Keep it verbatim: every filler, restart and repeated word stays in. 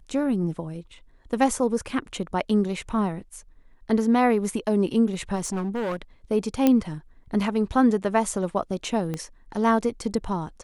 During the voyage, the vessel was captured by English pirates, and as Mary was the only English person on board, they detained her, and having plundered the vessel of what they chose, allowed it to depart.